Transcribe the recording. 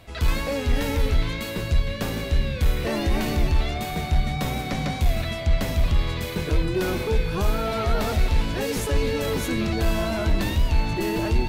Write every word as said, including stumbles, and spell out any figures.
Đồng điều khúc hát hãy say hiu rừng ngàn để anh